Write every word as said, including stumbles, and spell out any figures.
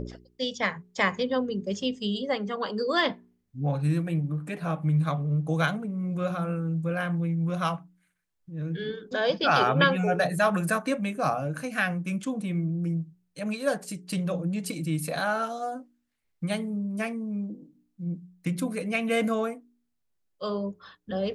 cho công ty trả trả thêm cho mình cái chi phí dành cho ngoại ngữ ấy. Rồi thì mình kết hợp mình học, cố gắng mình vừa vừa làm mình vừa học. Ừ, đấy thì chị Cả cũng mình đang cố. lại giao được giao tiếp với cả khách hàng tiếng Trung thì mình, em nghĩ là trình độ như chị thì sẽ nhanh nhanh tiếng Trung sẽ nhanh lên thôi. Ừ đấy